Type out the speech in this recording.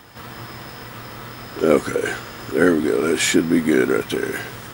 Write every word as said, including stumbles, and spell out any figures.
Okay, there we go. That should be good right there.